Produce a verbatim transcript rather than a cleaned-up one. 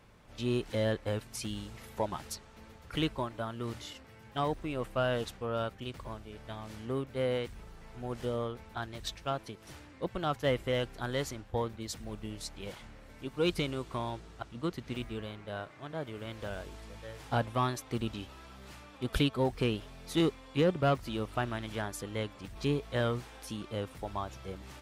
J L F T format. Click on download. Now open your file explorer, click on the downloaded model and extract it. Open After Effects and let's import these modules there. You create a new comp, you go to three D render. Under the renderer, advanced three D. You click OK. So you head back to your file manager and select the J L T F format then